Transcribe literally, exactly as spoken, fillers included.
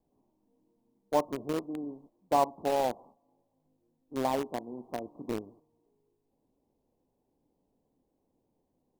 what a heavy downpour of light and insight today.